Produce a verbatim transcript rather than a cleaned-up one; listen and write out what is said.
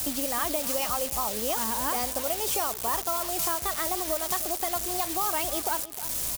original dan juga yang olive oil. Uh-huh. Dan kemudian ini chopper, kalau misalkan Anda menggunakan satu sendok minyak goreng itu